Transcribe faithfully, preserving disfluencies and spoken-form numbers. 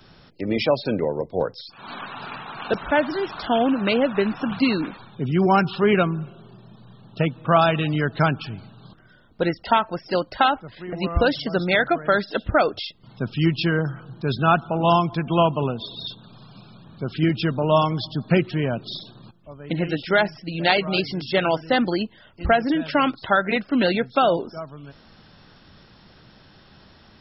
Michelle Sindor reports. The president's tone may have been subdued. If you want freedom, take pride in your country. But his talk was still tough as he pushed his America First approach. The future does not belong to globalists. The future belongs to patriots. In his address to the United Nations General Assembly, President Trump targeted familiar foes.